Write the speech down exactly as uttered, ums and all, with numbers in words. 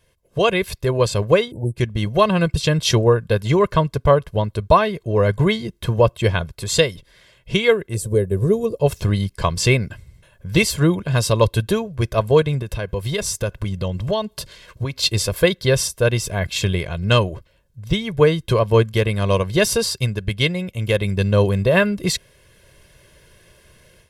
What if there was a way we could be one hundred percent sure that your counterpart want to buy or agree to what you have to say? Here is where the rule of three comes in. This rule has a lot to do with avoiding the type of yes that we don't want, which is a fake yes that is actually a no. The way to avoid getting a lot of yeses in the beginning and getting the no in the end is